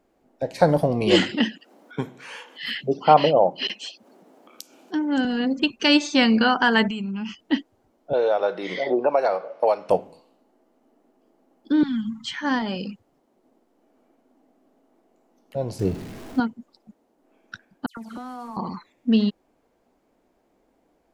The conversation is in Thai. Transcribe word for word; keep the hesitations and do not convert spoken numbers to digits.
แอคชั่นก็คงมีนึกภาพไม่ออกเออที่ใกล้เคียงก็อลาดินนะเอออลาดินอลาดินก็มาจากตะวันตกอืมใช่นั่นสิแล้วก็มี